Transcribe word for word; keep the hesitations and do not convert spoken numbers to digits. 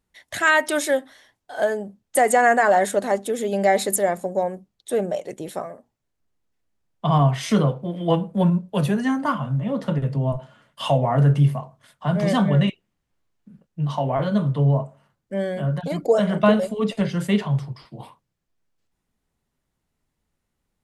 它就是，嗯、在加拿大来说，它就是应该是自然风光最美的地方了。啊，是的，我我我我觉得加拿大好像没有特别多好玩儿的地方，好像不像国内嗯嗯嗯好玩儿的那么多。呃，嗯，但因为国是但是班对。夫确实非常突出。